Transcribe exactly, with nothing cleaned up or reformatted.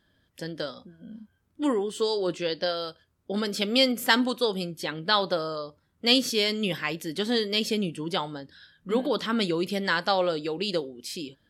真的、嗯、不如说我觉得我们前面三部作品讲到的那些女孩子，就是那些女主角们，如果她们有一天拿到了有力的武器、